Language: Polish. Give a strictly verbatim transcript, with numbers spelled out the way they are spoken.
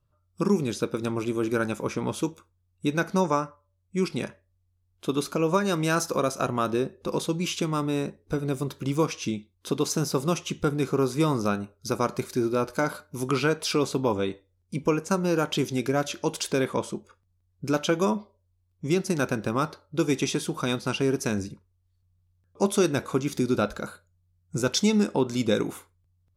również zapewnia możliwość grania w osiem osób, jednak nowa już nie. Co do skalowania miast oraz armady, to osobiście mamy pewne wątpliwości co do sensowności pewnych rozwiązań zawartych w tych dodatkach w grze trzyosobowej i polecamy raczej w nie grać od czterech osób. Dlaczego? Więcej na ten temat dowiecie się słuchając naszej recenzji. O co jednak chodzi w tych dodatkach? Zaczniemy od liderów.